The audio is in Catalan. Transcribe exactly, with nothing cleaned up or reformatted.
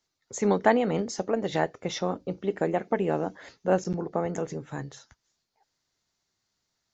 Simultàniament, s'ha plantejat que això implica llarg període de desenvolupament dels infants.